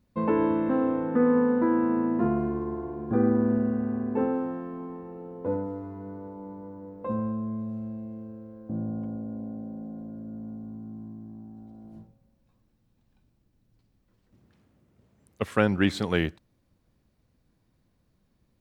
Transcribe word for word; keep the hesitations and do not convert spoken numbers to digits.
A friend recently